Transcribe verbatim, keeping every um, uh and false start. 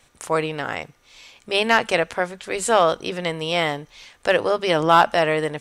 forty-nine. May not get a perfect result even in the end, but it will be a lot better than if